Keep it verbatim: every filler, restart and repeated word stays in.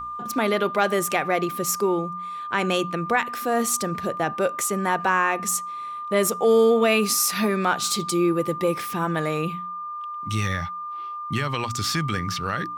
helped my little brothers get ready for school. I made them breakfast and put their books in their bags. There's always so much to do with a big family. Yeah. You have a lot of siblings, right?